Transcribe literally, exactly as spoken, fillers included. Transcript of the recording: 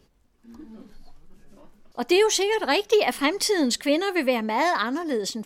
Og det er jo sikkert rigtigt, at fremtidens kvinder vil være meget anderledes end